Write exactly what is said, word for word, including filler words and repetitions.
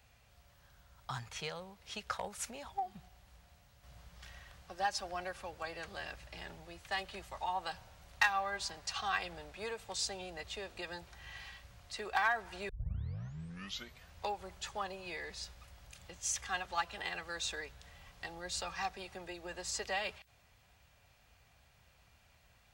until he calls me home. Well, that's a wonderful way to live, and we thank you for all the hours and time and beautiful singing that you have given to our view. Music. Over twenty years. It's kind of like an anniversary, and we're so happy you can be with us today.